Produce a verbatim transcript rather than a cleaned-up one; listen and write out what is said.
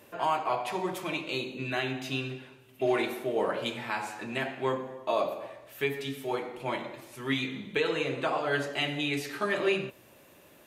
On October twenty-eighth, nineteen forty-four, he has a net worth of fifty-four point three billion dollars, and he is currently